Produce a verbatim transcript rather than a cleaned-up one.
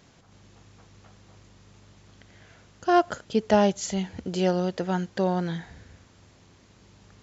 как китайцы делают вонтоны